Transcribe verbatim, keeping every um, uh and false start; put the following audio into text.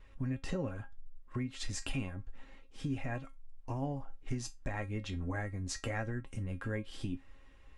When Attila reached his camp, he had all his baggage and wagons gathered in a great heap.